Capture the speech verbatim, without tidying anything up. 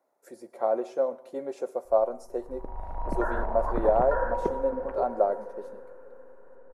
physikalischer und chemischer Verfahrenstechnik sowie Material-, Maschinen- und Anlagentechnik.